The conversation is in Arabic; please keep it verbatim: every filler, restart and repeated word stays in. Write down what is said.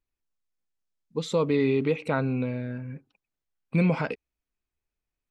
بص هو بي- بيحكي عن آه، اتنين محققين.